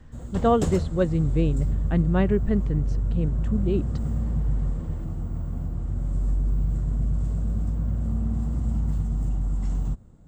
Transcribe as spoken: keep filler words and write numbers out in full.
But all this was in vain, and my repentance came too late.